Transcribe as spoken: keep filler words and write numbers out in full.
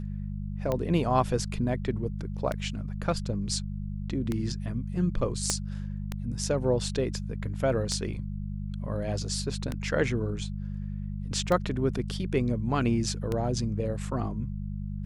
held any office connected with the collection of the customs, duties, and imposts in the several states of the Confederacy, or as assistant treasurers, instructed with the keeping of moneys arising therefrom,